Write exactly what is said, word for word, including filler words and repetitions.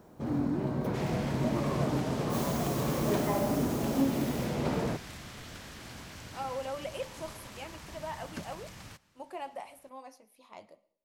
اه ولو لقيت شخص بيعمل كده بقى قوي قوي، ممكن ابدا احس ان هو مثلا في حاجه.